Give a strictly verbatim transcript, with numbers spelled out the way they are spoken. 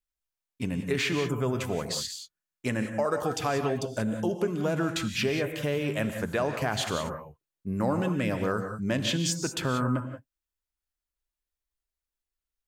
in an issue of the Village Voice, in an article titled An Open Letter to J F K and Fidel Castro, Norman Mailer mentions the term